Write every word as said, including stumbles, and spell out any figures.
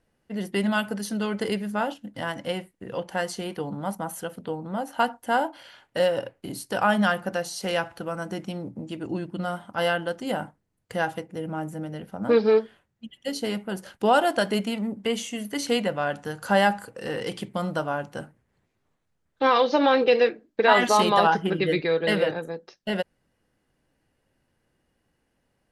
Biliriz. Benim arkadaşın da orada evi var. Yani ev, otel şeyi de olmaz, masrafı da olmaz. Hatta e, işte aynı arkadaş şey yaptı bana, dediğim gibi uyguna ayarladı ya kıyafetleri, malzemeleri Hı falan. hı. Bir de şey yaparız. Bu arada dediğim beş yüzde şey de vardı. Kayak e, ekipmanı da vardı. Ha, o zaman gene Her biraz daha şey mantıklı gibi dahildi. görünüyor, Evet. evet. Evet.